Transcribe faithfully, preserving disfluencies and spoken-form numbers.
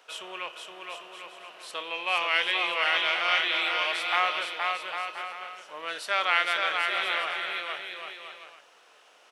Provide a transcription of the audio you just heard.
رسوله صلى الله عليه وعلى آله وأصحابه ومن سار على نهجه